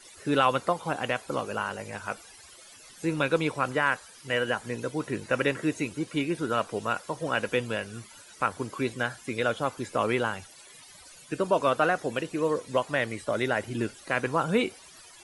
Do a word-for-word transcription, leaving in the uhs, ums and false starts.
คือเรามันต้องคอยอะแดปตลอดเวลาอะไรเงี้ยครับซึ่งมันก็มีความยากในระดับหนึ่งถ้าพูดถึงแต่ประเด็นคือสิ่งที่พีคที่สุดสำหรับผมอะก็คงอาจจะเป็นเหมือนฝั่งคุณคริสนะสิ่งที่เราชอบคือสตอรี่ไลน์คือต้องบอกก่อนตอนแรกผมไม่ได้คิดว่า Rockman มีสตอรี่ไลน์ที่ลึกกลายเป็นว่าเฮ้ย